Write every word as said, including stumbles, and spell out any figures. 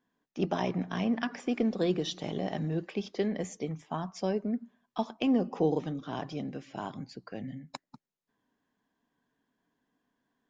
Die beiden einachsigen Drehgestelle ermöglichten es den Fahrzeugen, auch enge Kurvenradien befahren zu können.